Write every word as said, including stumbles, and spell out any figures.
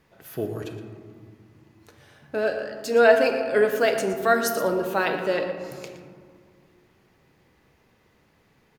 forward? Uh, do you know, I think reflecting first on the fact that